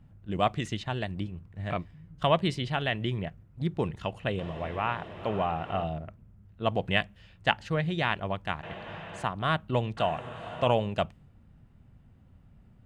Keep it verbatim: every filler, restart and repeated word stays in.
หรือว่า precision landing นะฮะคำว่า precision landing เนี่ยญี่ปุ่นเขาเคลมเอาไว้ว่าตัวระบบเนี้ยจะช่วยให้ยานอวกาศสามารถลงจอดตรงกับ